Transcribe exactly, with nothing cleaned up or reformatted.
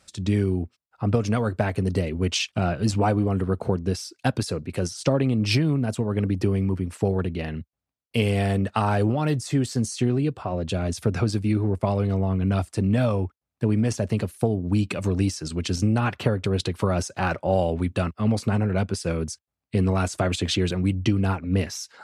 to do on Build Your Network back in the day, which uh, is why we wanted to record this episode, because starting in June, that's what we're going to be doing moving forward again. And I wanted to sincerely apologize for those of you who were following along enough to know that we missed, I think, a full week of releases, which is not characteristic for us at all. We've done almost nine hundred episodes in the last five or six years, and we do not miss.